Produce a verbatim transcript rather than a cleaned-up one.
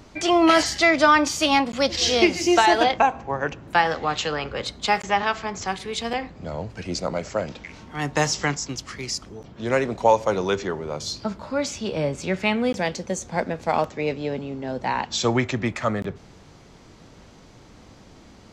Mustard on sandwiches. He Violet. Said the F word. Violet, watch your language. Jack, is that how friends talk to each other? No, but he's not my friend. We're my best friends since preschool. You're not even qualified to live here with us. Of course he is. Your family's rented this apartment for all three of you, and you know that. So we could be coming to